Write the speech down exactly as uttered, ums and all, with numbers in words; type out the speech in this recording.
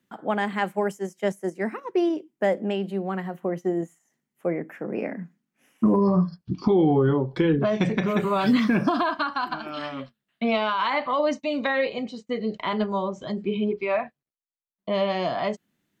want to have horses just as your hobby, but made you want to have horses for your career? Oh, oh okay. That's a good one. uh, yeah, I've always been very interested in animals and behavior. Uh, as